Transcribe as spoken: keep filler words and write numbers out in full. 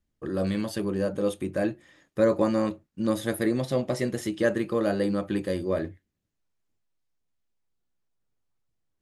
por la misma seguridad del hospital, pero cuando nos referimos a un paciente psiquiátrico, la ley no aplica igual.